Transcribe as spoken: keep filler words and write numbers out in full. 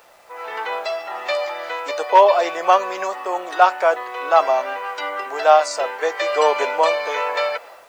Ito po ay limang minutong lakad lamang mula sa Betigo, Belmonte